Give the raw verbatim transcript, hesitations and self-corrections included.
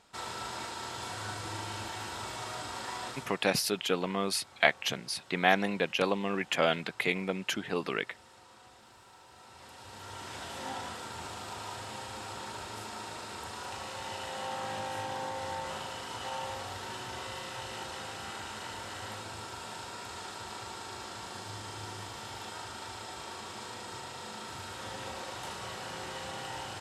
Protested Gelimer's actions, demanding that Gelimer return the kingdom to Hilderic.